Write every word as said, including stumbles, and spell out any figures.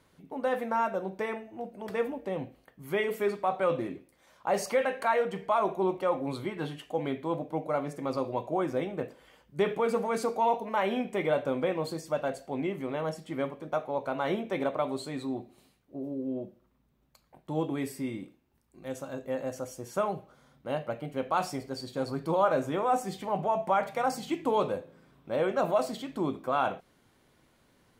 Não deve nada, não temo, não, não devo, não temo. Veio, fez o papel dele. A esquerda caiu de pau, eu coloquei alguns vídeos, a gente comentou, eu vou procurar ver se tem mais alguma coisa ainda. Depois eu vou ver se eu coloco na íntegra também, não sei se vai estar disponível, né? Mas se tiver, eu vou tentar colocar na íntegra para vocês o, o todo esse essa, essa sessão, né? Para quem tiver paciência de assistir às oito horas, eu assisti uma boa parte, quero assistir toda, né? Eu ainda vou assistir tudo, claro.